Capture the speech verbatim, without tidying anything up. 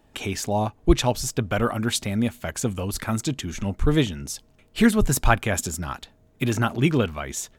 case law, which helps us to better understand the effects of those constitutional provisions. Here's what this podcast is not. It is not legal advice.